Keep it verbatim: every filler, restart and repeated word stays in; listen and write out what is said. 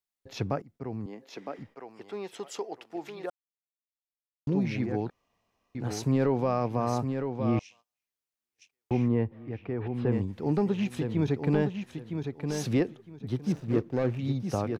třeba i pro mě, třeba i pro mě. Je to něco, co odpovídá můj život, nasměrovává, nasměrovává mě, jakého chce mít. On tam totiž předtím řekne, předtím řekne svět, děti světla žijí tak,